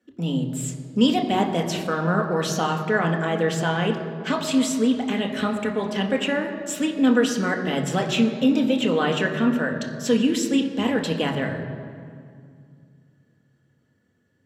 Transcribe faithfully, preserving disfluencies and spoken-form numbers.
Needs. Need a bed that's firmer or softer on either side? Helps you sleep at a comfortable temperature? Sleep Number smart beds let you individualize your comfort, so you sleep better together.